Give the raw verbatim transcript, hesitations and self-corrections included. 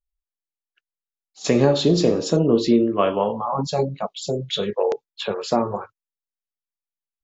乘客選乘新路線來往馬鞍山及深水埗長沙灣